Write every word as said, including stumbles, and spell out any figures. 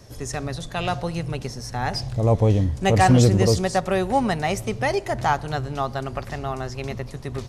Τις αμέσως καλό απόγευμα και σε εσάς. Καλό απόγευμα. Να κάνω σύνδεση με τα προηγούμενα. Είστε υπέρ ή κατά του να δινόταν ο Παρθενώνας για μια τέτοιου τύπου